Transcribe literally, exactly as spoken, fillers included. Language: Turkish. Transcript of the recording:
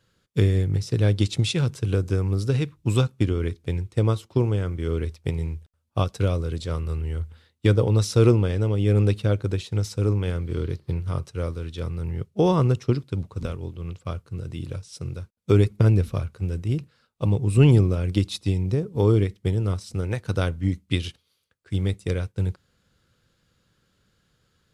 Ee, mesela geçmişi hatırladığımızda hep uzak bir öğretmenin, temas kurmayan bir öğretmenin hatıraları canlanıyor. Ya da ona sarılmayan ama yanındaki arkadaşına sarılmayan bir öğretmenin hatıraları canlanıyor. O anda çocuk da bu kadar olduğunun farkında değil aslında. Öğretmen de farkında değil ama uzun yıllar geçtiğinde o öğretmenin aslında ne kadar büyük bir kıymet yarattığını